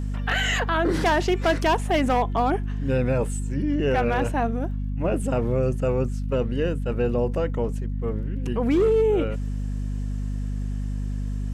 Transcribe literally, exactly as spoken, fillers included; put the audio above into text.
Entre Cachés Podcast saison un. Bien, merci. Comment euh, ça va? Moi, ça va, ça va super bien. Ça fait longtemps qu'on s'est pas vu. Oui! Euh,